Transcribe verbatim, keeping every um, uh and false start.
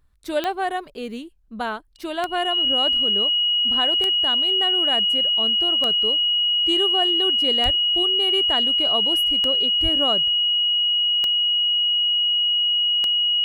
চোলাভরম এরি বা চোলাভরম হ্রদ হল ভারতের তামিলনাড়ু রাজ্যের অন্তর্গত তিরুভাল্লুর জেলার পুন্নেরি তালুকে অবস্থিত একটি হ্রদ।